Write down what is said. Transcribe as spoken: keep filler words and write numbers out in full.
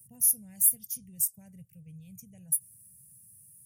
Possono esserci due squadre provenienti dalla